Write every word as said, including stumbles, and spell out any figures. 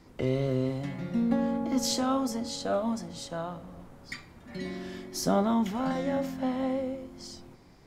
It, it shows, it shows, it shows. It's all over your face.